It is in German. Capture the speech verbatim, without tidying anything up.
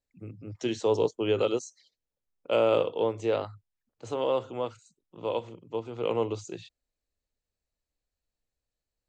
n natürlich zu Hause ausprobiert alles. Äh, und ja, das haben wir auch noch gemacht. War auf war auf jeden Fall auch noch lustig.